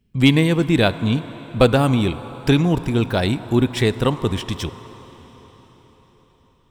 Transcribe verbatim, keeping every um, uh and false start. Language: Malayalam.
വിനയവതി രാജ്ഞി ബദാമിയിൽ ത്രിമൂർത്തികൾക്കായി ഒരു ക്ഷേത്രം പ്രതിഷ്ഠിച്ചു.